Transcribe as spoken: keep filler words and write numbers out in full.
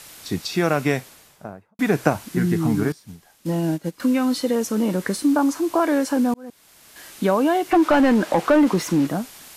치열하게 협의를 했다 이렇게 음. 강조를 했습니다. 네, 대통령실에서는 이렇게 순방 성과를 설명을 했. 여야의 평가는 엇갈리고 있습니다.